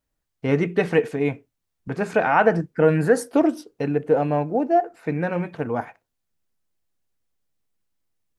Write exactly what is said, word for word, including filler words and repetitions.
هي دي بتفرق في ايه؟ بتفرق عدد الترانزستورز اللي بتبقى موجودة في النانومتر الواحد.